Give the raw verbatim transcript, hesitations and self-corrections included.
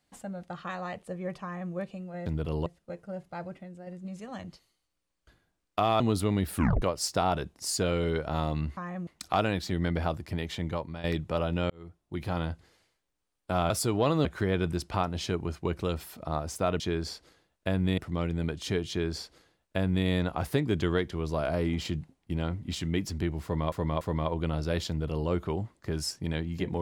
some of the highlights of your time working with, with Wycliffe Bible Translators New Zealand? Uh, was when we got started. So um, I don't actually remember how the connection got made, but I know we kind of... Uh, so one of them created this partnership with Wycliffe, uh, started churches, and then promoting them at churches. And then I think the director was like, hey, you should, you know, you should meet some people from our, from our, from our organization that are local, because, you know, you get more